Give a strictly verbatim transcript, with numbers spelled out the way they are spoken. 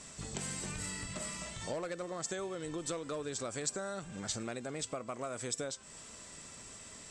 Hola, què tal, com esteu? Benvinguts al Gaudis la Festa, una setmaneta més per parlar de festes